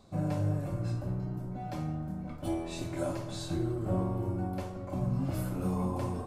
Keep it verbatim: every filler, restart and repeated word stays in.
She drops her robe on the floor.